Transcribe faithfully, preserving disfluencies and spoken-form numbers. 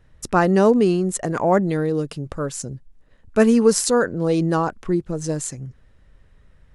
by no means an ordinary-looking person, but he was certainly not prepossessing.